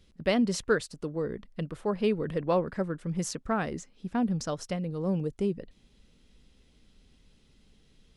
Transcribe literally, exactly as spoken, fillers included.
The band dispersed at the word, and before Hayward had well recovered from his surprise, he found himself standing alone with David.